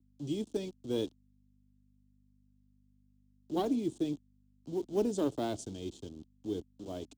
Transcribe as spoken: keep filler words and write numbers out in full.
do you think that, why do you think, wh- what is our fascination with, like,